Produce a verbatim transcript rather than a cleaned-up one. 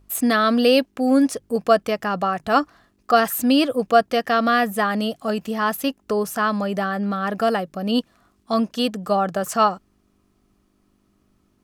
Yes नामले पुन्च उपत्यकाबाट काश्मीर उपत्यकामा जाने ऐतिहासिक तोसा मैदान मार्गलाई पनि अङ्कित गर्दछ।